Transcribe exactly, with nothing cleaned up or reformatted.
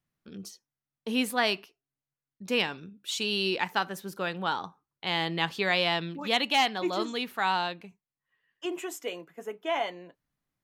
he's like, damn, she, I thought this was going well. And now here I am, which, yet again, a lonely frog. Interesting, because again,